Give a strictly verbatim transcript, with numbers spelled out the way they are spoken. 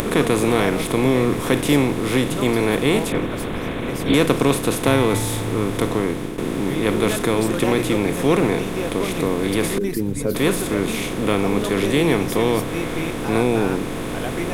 Это знаем, что мы хотим жить именно этим, и это просто ставилось в такой, я бы даже сказал, ультимативной форме, то, что если ты не соответствуешь данным утверждениям, то, ну,